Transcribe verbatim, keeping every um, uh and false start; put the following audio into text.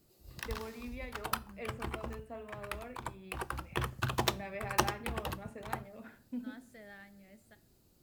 de Bolivia, yo el sazón de El Salvador y una vez al año no hace daño. No hace daño, exacto.